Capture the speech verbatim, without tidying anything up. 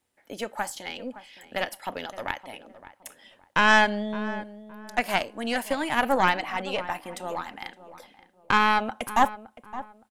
you're questioning, then it's probably not the right thing. Um, okay, when you're feeling out of alignment, how do you get back into alignment? Um, it's often